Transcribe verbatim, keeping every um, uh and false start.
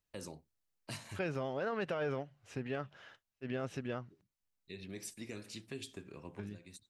Raison. Présent. Ouais, non, mais t'as raison. C'est bien. C'est bien, c'est bien. Et je m'explique un petit peu, je te repose Vas-y. la question.